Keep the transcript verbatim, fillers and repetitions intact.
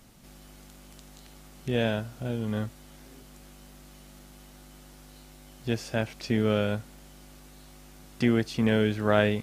Yeah, I don't know. Just have to uh, do what you know is right.